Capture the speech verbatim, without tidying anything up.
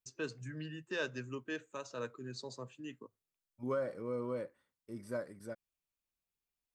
espèce d'humilité à développer face à la connaissance infinie, quoi. Ouais, ouais, ouais. Exact, exact.